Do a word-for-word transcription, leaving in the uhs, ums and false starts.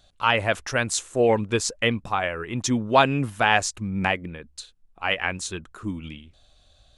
I have transformed this empire into one vast magnet, I answered coolly.